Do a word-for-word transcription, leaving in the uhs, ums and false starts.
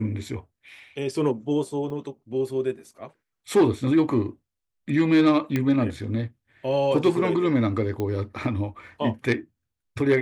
んですよ。えーその暴走のと、暴走でですか？そうですね。よく有名な、有名なんでえすよね。ああー、孤独実在で。のグルメなんかでこうや、あの、行っあ、て取り上